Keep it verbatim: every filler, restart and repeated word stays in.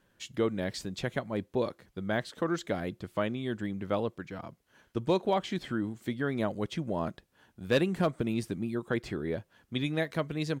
should go next, then check out my book, The Max Coder's Guide to Finding Your Dream Developer Job. The book walks you through figuring out what you want, vetting companies that meet your criteria, meeting that company's